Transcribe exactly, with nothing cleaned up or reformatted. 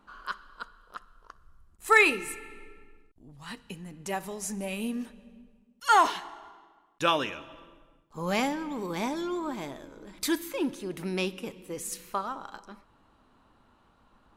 Freeze! What in the devil's name? Ugh! Dahlia. Well, well, well. To think you'd make it this far.